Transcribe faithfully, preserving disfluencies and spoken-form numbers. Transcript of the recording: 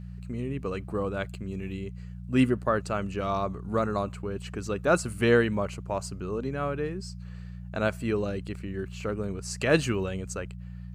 community, but like grow that community, leave your part-time job, run it on Twitch, because like that's very much a possibility nowadays. And I feel like if you're struggling with scheduling, it's like